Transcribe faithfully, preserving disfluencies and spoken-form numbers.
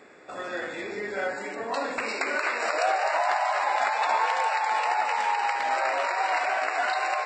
Further ado, here's our team performance team.